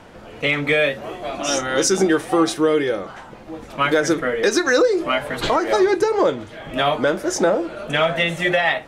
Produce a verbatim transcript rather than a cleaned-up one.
Damn good. Whatever. This isn't your first rodeo. It's my you guys first have, rodeo. Is it really? It's my first rodeo. Oh, I thought you had done one. No. Memphis, no? No, didn't do that.